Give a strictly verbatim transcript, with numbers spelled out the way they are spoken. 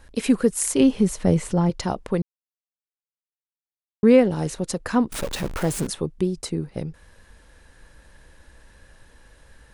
If you could see his face light up when you realize what a comfort her presence would be to him.